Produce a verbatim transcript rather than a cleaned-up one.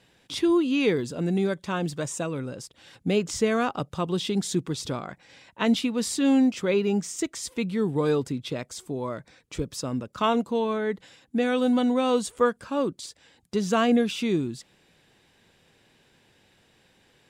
Two years on the New York Times bestseller list made Sarah a publishing superstar, and she was soon trading six-figure royalty checks for trips on the Concorde, Marilyn Monroe's fur coats, designer shoes.